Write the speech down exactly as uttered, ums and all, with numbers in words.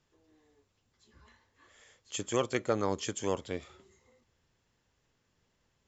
четвертый канал четвертый